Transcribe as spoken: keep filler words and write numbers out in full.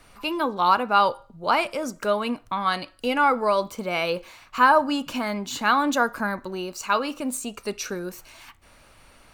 talking a lot about what is going on in our world today, how we can challenge our current beliefs, how we can seek the truth.